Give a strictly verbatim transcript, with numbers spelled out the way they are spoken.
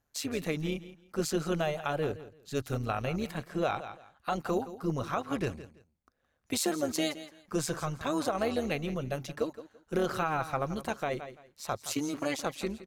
सिबिथायनि गोसो होनाय आरो जोथोन लानायनि थाखोआ आंखौ गोमोहाब होदों। बिसोर मोनसे गोसोखांथाव जानाय लोंनायनि मोन्दांथिखौ रोखा खालामनो थाखाय साबसिननिफ्राय साबसिन